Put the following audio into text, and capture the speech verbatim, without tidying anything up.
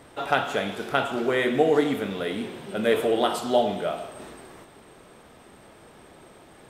Pad change, the pads will wear more evenly and therefore last longer.